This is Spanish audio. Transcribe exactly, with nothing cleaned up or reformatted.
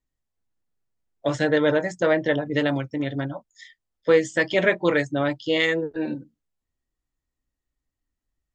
O sea, de verdad estaba entre la vida y la muerte mi hermano. Pues, ¿a quién recurres, no? ¿A quién?